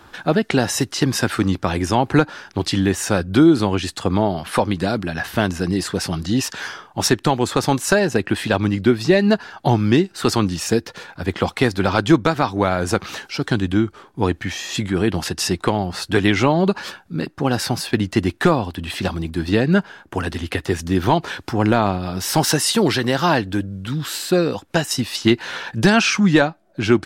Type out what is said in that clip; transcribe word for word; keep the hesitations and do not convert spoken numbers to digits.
Avec la septième symphonie par exemple, dont il laissa deux enregistrements formidables à la fin des années soixante-dix, en septembre soixante-seize avec le Philharmonique de Vienne, en mai soixante-dix-sept avec l'orchestre de la radio bavaroise. Chacun des deux aurait pu figurer dans cette séquence de légende, mais pour la sensualité des cordes du Philharmonique de Vienne, pour la délicatesse des vents, pour la sensation générale de douceur pacifiée, d'un chouïa